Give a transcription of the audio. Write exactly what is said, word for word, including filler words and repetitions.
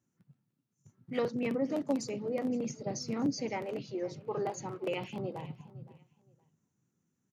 Los miembros del Consejo de Administración serán elegidos por la Asamblea General.